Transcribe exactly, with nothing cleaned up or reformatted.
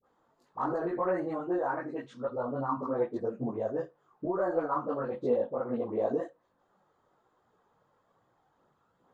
அந்த அடிப்படையில் இனி வந்து அனைத்து கட்சி கூட்டத்தில் வந்து நாம் தமிழர் கட்சியை தடுக்க முடியாது, ஊடகங்கள் நாம் தமிழர் கட்சியை புறக்கணிக்க முடியாது.